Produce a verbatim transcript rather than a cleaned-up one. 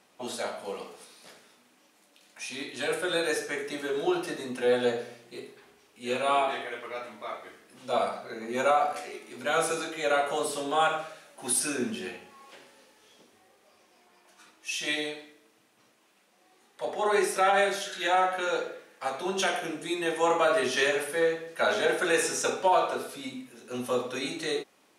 puse acolo. Și jertfele respective, multe dintre ele, era... Da, era, vreau să zic că era consumat cu sânge. Și poporul Israel știa că atunci când vine vorba de jertfe, ca jertfele să se poată fi înfăptuite,